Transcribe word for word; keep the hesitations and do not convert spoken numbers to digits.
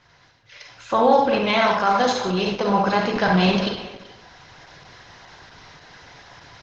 Fou el primer alcalde escollit democràticament i